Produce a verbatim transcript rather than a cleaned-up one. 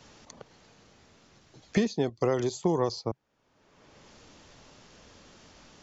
Песня про лису роса.